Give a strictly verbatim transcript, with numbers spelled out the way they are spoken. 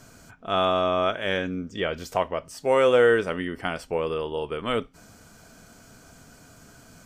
Uh, and yeah, just talk about the spoilers. I mean, we kind of spoiled it a little bit.